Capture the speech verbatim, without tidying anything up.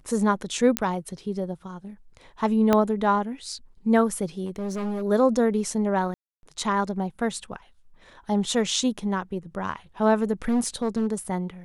'Tis not the true bride, said he to the father. Have you no other daughters? No, said he, there is only a little dirty Cinderella, the child of my first wife. I am sure she cannot be the bride. However, the prince told him to send her.